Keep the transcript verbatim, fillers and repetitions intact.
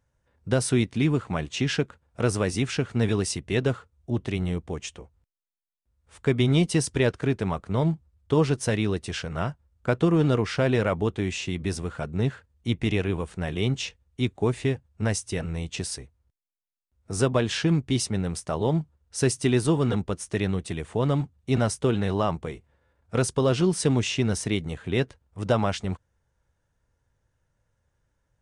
до суетливых мальчишек, развозивших на велосипедах утреннюю почту. В кабинете с приоткрытым окном тоже царила тишина, которую нарушали работающие без выходных и перерывов на ленч и кофе настенные часы. За большим письменным столом со стилизованным под старину телефоном и настольной лампой расположился мужчина средних лет в домашнем